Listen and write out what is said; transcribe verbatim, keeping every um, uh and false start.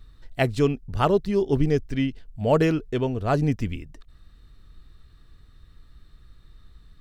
একজন ভারতীয় অভিনেত্রী, মডেল এবং রাজনীতিবিদ।